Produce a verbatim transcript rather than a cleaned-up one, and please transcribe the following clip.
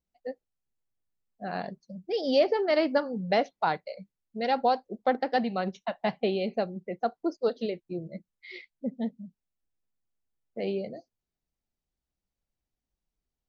अच्छा नहीं, ये सब मेरा एकदम बेस्ट पार्ट है। मेरा बहुत ऊपर तक का दिमाग जाता है ये सब से, सब कुछ सोच लेती हूँ मैं। सही है ना।